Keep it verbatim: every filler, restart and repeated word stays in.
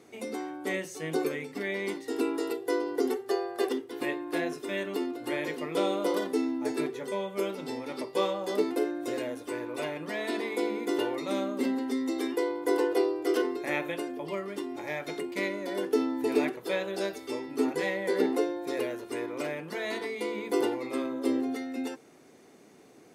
is simply great. Fit as a fiddle, ready for love. I could jump over the moon up above. Fit as a fiddle and ready for love. Haven't a worry, I haven't a care. Feel like a feather that's floating on air.